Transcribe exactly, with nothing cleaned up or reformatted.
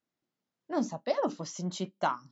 Non sapevo fossi in città.